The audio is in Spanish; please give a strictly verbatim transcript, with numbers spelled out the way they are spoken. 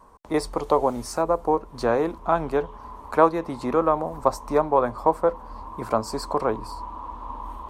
Es protagonizada por Yael Anger, Claudia Di Girolamo, Bastián Bodenhöfer y Francisco Reyes.